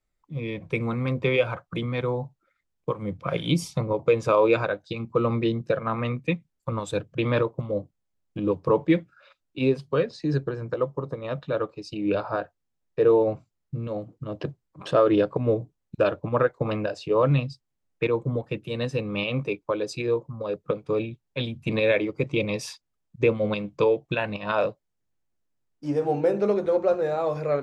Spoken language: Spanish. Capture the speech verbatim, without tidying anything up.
Eh, tengo en mente viajar primero por mi país. Tengo pensado viajar aquí en Colombia internamente, conocer primero como lo propio y después, si se presenta la oportunidad, claro que sí viajar. Pero no, no te sabría como dar como recomendaciones, pero como que tienes en mente, cuál ha sido como de pronto el, el itinerario que tienes de momento planeado. Y de momento lo que tengo planeado es